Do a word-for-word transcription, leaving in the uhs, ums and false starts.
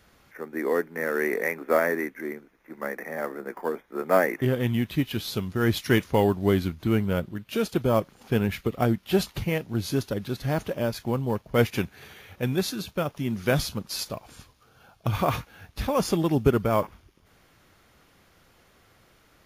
from the ordinary anxiety dreams that you might have in the course of the night. Yeah, and you teach us some very straightforward ways of doing that. We're just about finished, but I just can't resist. I just have to ask one more question, and this is about the investment stuff. Uh, tell us a little bit about